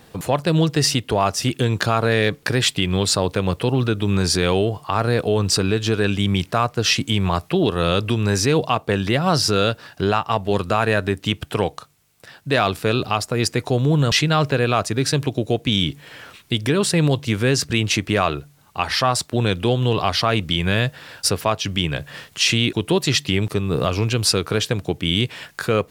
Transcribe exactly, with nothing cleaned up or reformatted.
foarte multe situații în care creștinul sau temătorul de Dumnezeu are o înțelegere limitată și imatură, Dumnezeu apelează la abordarea de tip troc. De altfel, asta este comună și în alte relații, de exemplu cu copiii. E greu să-i motivezi principial. Așa spune Domnul, așa e bine, să faci bine. Ci cu toții știm, când ajungem să creștem copiii, că